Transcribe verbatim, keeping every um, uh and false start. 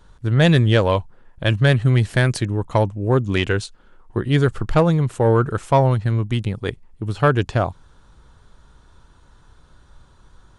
The men in yellow, and men whom he fancied were called ward leaders, were either propelling him forward or following him obediently. It was hard to tell.